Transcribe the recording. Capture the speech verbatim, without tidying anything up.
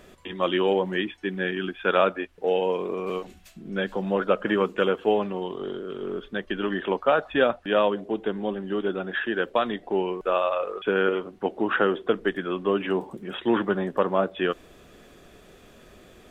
imali u ovome istine ili se radi o nekom možda krivom telefonu s nekih drugih lokacija. Ja ovim putem molim ljude da ne šire paniku, da se pokušaju strpiti da dođu službene informacije.